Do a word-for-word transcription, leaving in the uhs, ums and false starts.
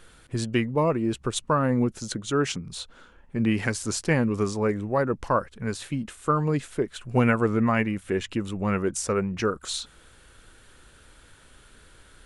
His big body is perspiring with his exertions, and he has to stand with his legs wide apart and his feet firmly fixed whenever the mighty fish gives one of its sudden jerks.